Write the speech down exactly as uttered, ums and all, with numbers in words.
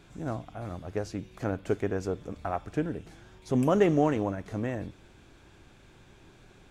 you know, I don't know, I guess he kind of took it as a, an opportunity. So Monday morning when I come in,